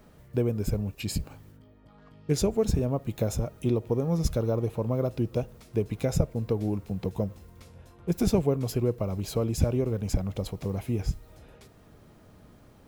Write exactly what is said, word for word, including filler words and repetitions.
deben de ser muchísimas. El software se llama Picasa y lo podemos descargar de forma gratuita de picasa punto google punto com. Este software nos sirve para visualizar y organizar nuestras fotografías.